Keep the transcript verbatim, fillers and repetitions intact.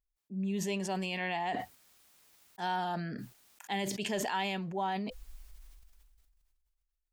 musings on the internet. Um, and it's because I am one